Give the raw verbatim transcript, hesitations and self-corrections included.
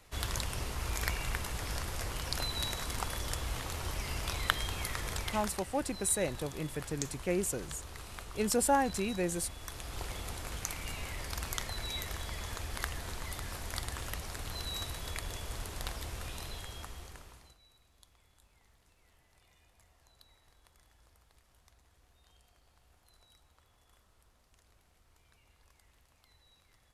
Accounts for forty percent of infertility cases. In society, there is a